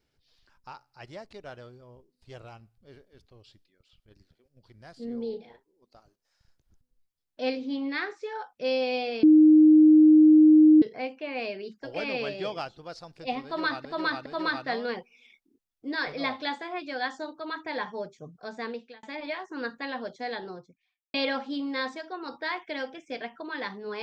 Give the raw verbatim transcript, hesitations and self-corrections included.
¿Allá a qué horario cierran estos sitios? ¿Un gimnasio Mira, o, o tal? El gimnasio, eh, es que he visto o bueno, que... o el yoga, tú vas a un centro es de como, yoga, como, no yoga, como no hasta el nueve. No, no, las clases de yoga son como hasta las ocho. O sea, mis clases de yoga son hasta las ocho de la noche. Pero gimnasio como tal, creo que cierras como a las nueve.